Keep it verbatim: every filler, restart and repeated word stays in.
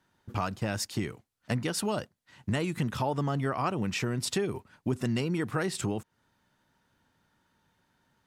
Podcast queue. And guess what? Now you can call them on your auto insurance too with the Name Your Price tool.